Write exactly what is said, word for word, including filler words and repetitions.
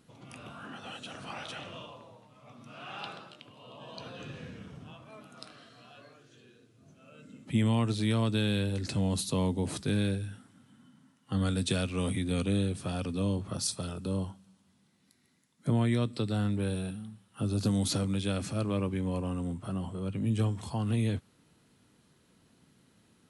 بیمار زیاده، التماس تا گفته، عمل جراحی داره، فردا پس فردا. به ما یاد دادن به حضرت موسی بن جعفر برای بیمارانمون پناه ببریم. اینجا خانه